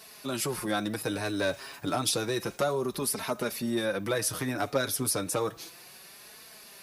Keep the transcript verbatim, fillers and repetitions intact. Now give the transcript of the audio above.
نشوفوا يعني مثل هالانشطه ذي تتطور وتوصل حتى في بلايص اخرين ابار سوسه نتصور